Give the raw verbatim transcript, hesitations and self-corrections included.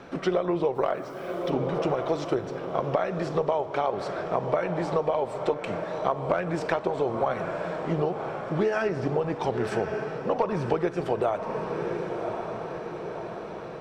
two trailer loads of rice to give to my constituents. I'm buying this number of cows. I'm buying this number of turkey. I'm buying these cartons of wine. You know, where is the money coming from? Nobody is budgeting for that.